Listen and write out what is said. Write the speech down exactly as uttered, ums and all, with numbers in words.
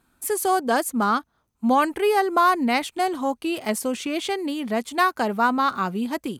ઓગણીસસો દસમાં મોન્ટ્રિયલમાં national hockey એસોસિએશનની રચના કરવામાં આવી હતી.